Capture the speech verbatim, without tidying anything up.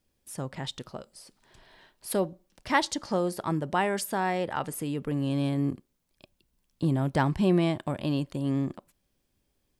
So cash to close. So cash to close on the buyer side, obviously you're bringing in, you know, down payment or anything